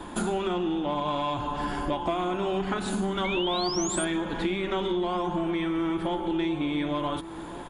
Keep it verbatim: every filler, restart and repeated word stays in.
حسبنا الله وقالوا حسبنا الله سيؤتينا الله من فضله ورسوله